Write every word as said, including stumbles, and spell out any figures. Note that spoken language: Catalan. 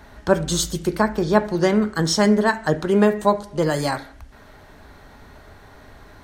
per justificar que ja podem encendre el primer foc de la llar.